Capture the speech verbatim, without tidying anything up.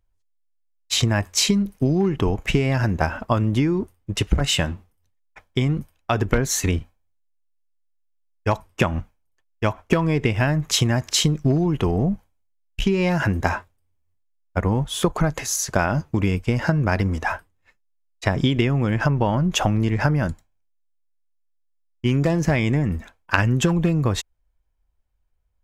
지나친 우울도 피해야 한다. undue depression in adversity. 역경, 역경에 대한 지나친 우울도 피해야 한다. 바로 소크라테스가 우리에게 한 말입니다. 자, 이 내용을 한번 정리를 하면 인간 사이는 안정된 것이